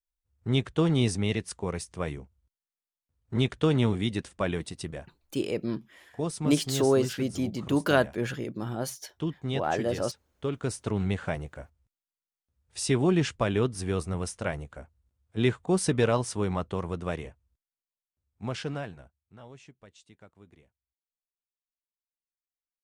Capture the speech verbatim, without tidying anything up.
Никто не измерит скорость твою. Никто не увидит в полете тебя. Die eben nicht so ist wie die, die du gerade beschrieben hast. Тут нет чудес, только струн механика. Всего лишь полет звездного странника. Легко собирал свой мотор во дворе. Машинально, на ощупь почти как в игре.